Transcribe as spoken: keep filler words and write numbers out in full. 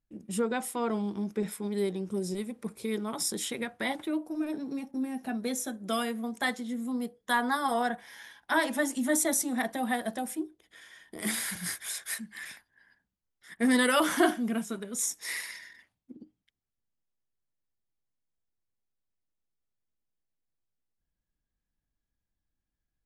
jogar fora um, um perfume dele, inclusive, porque, nossa, chega perto e eu com minha, minha, minha cabeça dói, vontade de vomitar na hora. Ah, e vai, e vai ser assim até o, re- até o fim? Melhorou? Graças a Deus.